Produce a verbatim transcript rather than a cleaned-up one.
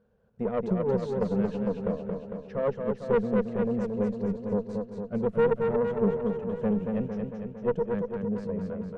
The artillerists of the National Guard, charged with serving the cannons placed in the forts, and before the palace walls to defend the entrance, were to act in the same manner.